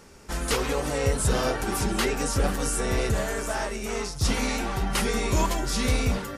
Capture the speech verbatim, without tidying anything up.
Throw your hands up if you niggas represent. Everybody is G V G.